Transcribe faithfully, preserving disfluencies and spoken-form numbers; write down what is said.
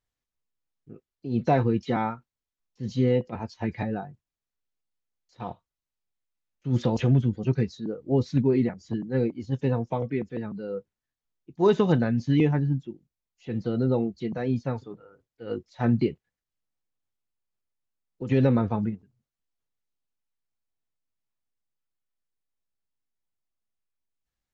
你带回家，直接把它拆开来炒，煮熟，全部煮熟就可以吃了。我有试过一两次，那个也是非常方便，非常的不会说很难吃，因为它就是煮选择那种简单易上手的的餐点，我觉得那蛮方便的。